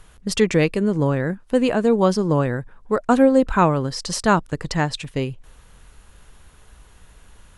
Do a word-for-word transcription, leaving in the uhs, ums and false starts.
Mister Drake and the lawyer, for the other was a lawyer, were utterly powerless to stop the catastrophe.